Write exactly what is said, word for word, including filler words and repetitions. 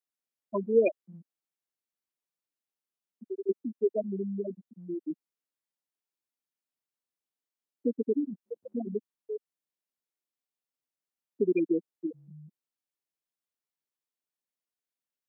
거기에 가 물음표 붙입니다. 그들은 그들에게